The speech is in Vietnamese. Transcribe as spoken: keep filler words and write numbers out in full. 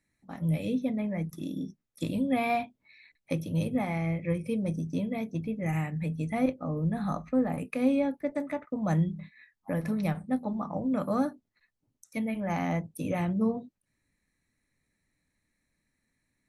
bạn nghỉ cho nên là chị chuyển ra. Thì chị nghĩ là rồi khi mà chị chuyển ra chị đi làm thì chị thấy ừ nó hợp với lại cái cái tính cách của mình, rồi thu nhập nó cũng ổn nữa, cho nên là chị làm luôn.